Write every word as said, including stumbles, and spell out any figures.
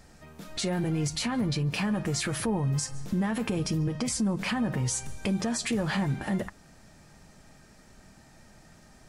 Germany's challenging cannabis reforms, navigating medicinal cannabis, industrial hemp and